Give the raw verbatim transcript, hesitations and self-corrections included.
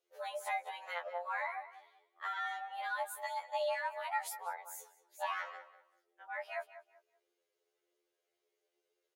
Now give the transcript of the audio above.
Like start doing that more. Um, you know, it's the, the year of winter sports. So yeah, we're here.